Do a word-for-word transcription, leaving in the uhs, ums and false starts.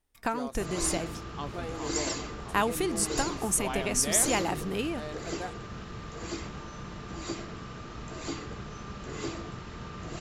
Kant de sa vie. Alors, au fil du temps, on s'intéresse aussi à l'avenir.